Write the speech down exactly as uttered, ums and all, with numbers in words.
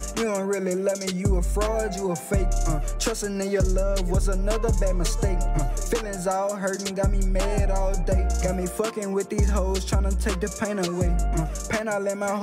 You don't really love me, you a fraud, you a fake. uh, Trusting in your love was another bad mistake. uh, Feelings all hurting, got me mad all day. Got me fucking with these hoes, tryna take the pain away. uh, Pain all in my heart.